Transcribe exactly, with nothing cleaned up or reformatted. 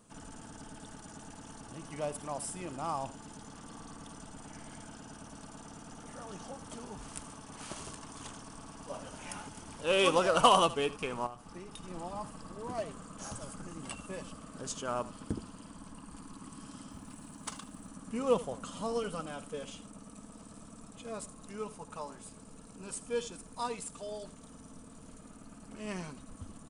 I think you guys can all see him now. I really hope to. Look at that. Hey, look, look at how oh, the bait came off. Bait came off right as I was hitting the fish. Nice job. Beautiful colors on that fish. Just beautiful colors. And this fish is ice cold. Man,